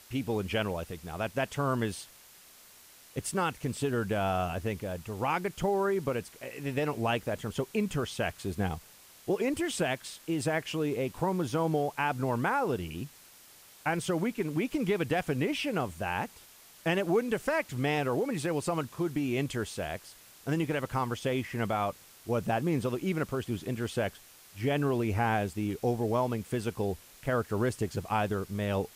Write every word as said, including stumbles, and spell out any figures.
people in general, I think, now. That that term is, it's not considered, uh, I think, uh, derogatory, but it's they don't like that term. So intersex is now. Well, intersex is actually a chromosomal abnormality, and so we can we can give a definition of that, and it wouldn't affect man or woman. You say, well, someone could be intersex, and then you could have a conversation about what that means, although even a person who's intersex generally has the overwhelming physical characteristics of either male